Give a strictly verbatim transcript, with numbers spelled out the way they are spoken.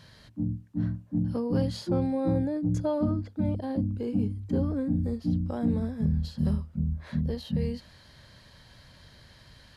I wish someone had told me I'd be doing this by myself. This reason